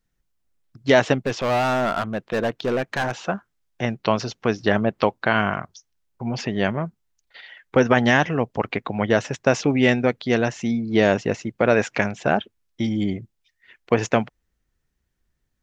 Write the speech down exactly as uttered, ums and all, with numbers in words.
ya se empezó a, a meter aquí a la casa, entonces pues ya me toca, ¿cómo se llama? Pues bañarlo, porque como ya se está subiendo aquí a las sillas y así para descansar, y pues está un